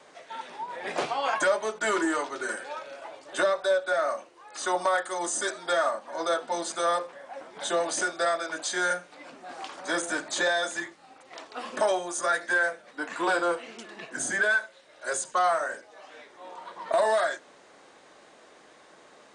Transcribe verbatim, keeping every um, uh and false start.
Double duty over there. Drop that down. Show Michael sitting down. Hold that poster up. Show him sitting down in the chair. Just a jazzy pose like that. The glitter. You see that? Aspiring. All right.